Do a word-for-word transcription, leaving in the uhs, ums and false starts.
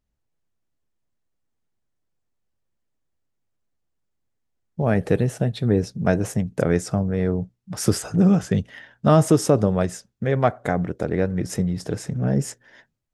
Pô, é interessante mesmo, mas assim, talvez só meio assustador, assim. Não assustador, mas meio macabro, tá ligado? Meio sinistro, assim, mas.